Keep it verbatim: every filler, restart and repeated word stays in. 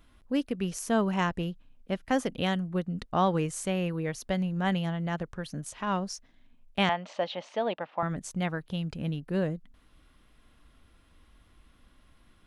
We could be so happy if Cousin Ann wouldn't always say we are spending money on another person's house, and such a silly performance never came to any good.